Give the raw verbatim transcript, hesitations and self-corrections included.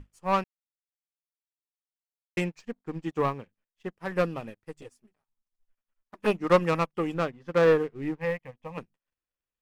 서한 출입 금지 조항을 십팔 년 만에 폐지했습니다. 한편 유럽연합도 이날 이스라엘 의회의 결정은